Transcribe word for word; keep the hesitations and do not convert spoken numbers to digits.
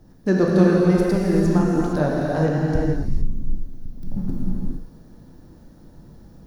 Del doctor Ernesto Ledesma Hurtado. Adelante.